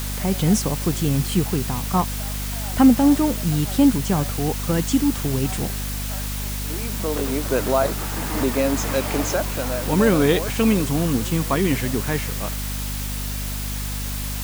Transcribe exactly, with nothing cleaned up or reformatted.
开诊所附近聚会祷告，他们当中以天主教徒和基督徒为主。我们认为生命从母亲怀孕时就开始了。